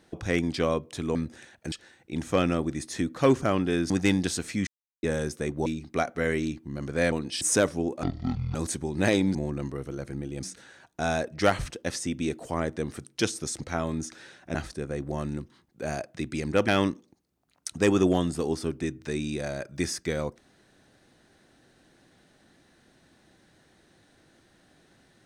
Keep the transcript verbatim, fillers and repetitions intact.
paying job to launch and Inferno with his two co-founders. Within just a few years, they won BlackBerry, remember they launched several uh, notable names, more number of eleven million. Uh, Draft F C B acquired them for just the some pounds, and after they won uh, the B M W account, they were the ones that also did the uh, This Girl